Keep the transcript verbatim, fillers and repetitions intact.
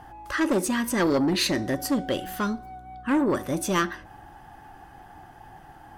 他的家在我们省的最北方，而我的家